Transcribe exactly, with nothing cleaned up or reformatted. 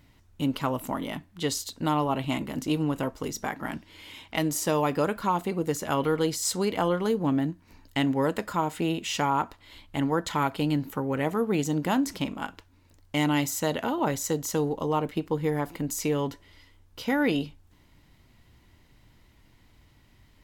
in California. Just not a lot of handguns, even with our police background. And so I go to coffee with this elderly, sweet elderly woman, and we're at the coffee shop and we're talking, and for whatever reason, guns came up. And I said, oh, I said, so a lot of people here have concealed carry